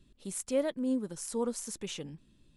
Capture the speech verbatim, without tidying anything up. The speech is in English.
He stared at me with a sort of suspicion.